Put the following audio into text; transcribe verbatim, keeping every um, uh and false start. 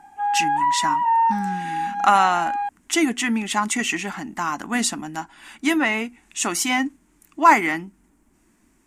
致命伤。嗯，呃，这个致命伤确实是很大的。为什么呢？因为首先外人